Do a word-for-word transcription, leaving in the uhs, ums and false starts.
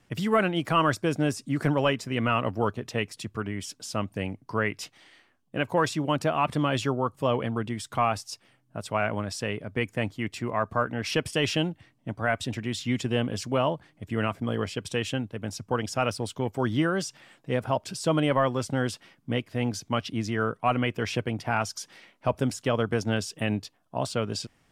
If you run an e-commerce business, you can relate to the amount of work it takes to produce something great. And of course, you want to optimize your workflow and reduce costs. That's why I want to say a big thank you to our partner, ShipStation, and perhaps introduce you to them as well. If you're not familiar with ShipStation, they've been supporting Side Hustle School for years. They have helped so many of our listeners make things much easier, automate their shipping tasks, help them scale their business, and also this